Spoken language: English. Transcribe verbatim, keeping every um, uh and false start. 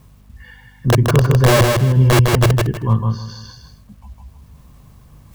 And because of that, many talented ones